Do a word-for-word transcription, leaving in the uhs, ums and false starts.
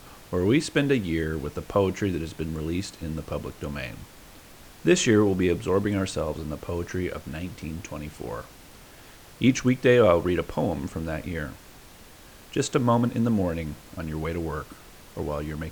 where we spend a year with the poetry that has been released in the public domain. This year we'll be absorbing ourselves in the poetry of nineteen twenty-four. Each weekday I'll read a poem from that year. Just a moment in the morning on your way to work or while you're making